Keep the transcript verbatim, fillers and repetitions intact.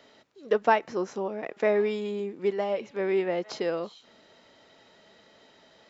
the vibes also right very relax very very chill